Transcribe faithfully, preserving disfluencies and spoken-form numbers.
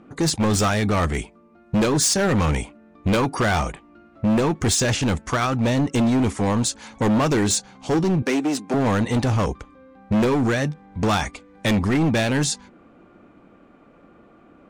Marcus Mosiah Garvey. No ceremony, no crowd, no procession of proud men in uniforms or mothers holding babies born into hope. No red, black, and green banners